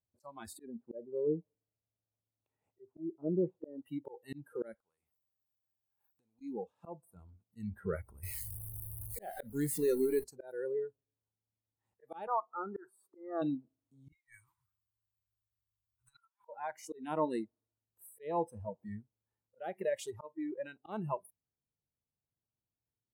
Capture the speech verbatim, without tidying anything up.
I tell my students regularly, if we understand people incorrectly, then we will help them incorrectly. Yeah, I briefly alluded to that earlier. If I don't understand you, then I will actually not only fail to help you, but I could actually help you in an unhelpful way.